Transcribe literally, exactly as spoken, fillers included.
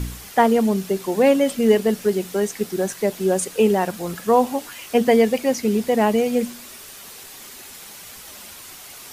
Talia Monteco Vélez, líder del proyecto de escrituras creativas El Árbol Rojo, el taller de creación literaria y el